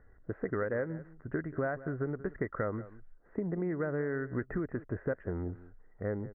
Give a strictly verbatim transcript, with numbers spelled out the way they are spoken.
The cigarette ends, the dirty glasses, and the biscuit crumbs seem to me rather gratuitous deceptions, and